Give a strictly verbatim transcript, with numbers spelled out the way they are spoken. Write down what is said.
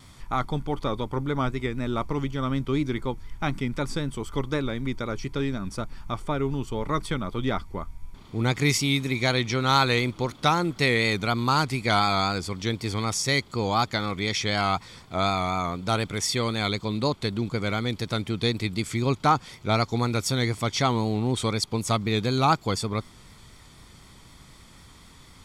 ha comportato problematiche nell'approvvigionamento idrico. Anche in tal senso Scordella invita la cittadinanza a fare un uso razionato di acqua. Una crisi idrica regionale importante e drammatica, le sorgenti sono a secco, Acca non riesce a, a dare pressione alle condotte e dunque veramente tanti utenti in difficoltà. La raccomandazione che facciamo è un uso responsabile dell'acqua e soprattutto